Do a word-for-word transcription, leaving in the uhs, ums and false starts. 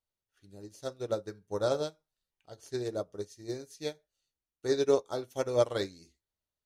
Finalizando la temporada, accede a la presidencia Pedro Alfaro Arregui.